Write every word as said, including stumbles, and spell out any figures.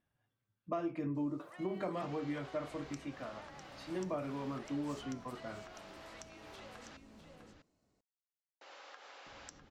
Valkenburg nunca más volvió a estar fortificada, sin embargo mantuvo su importancia.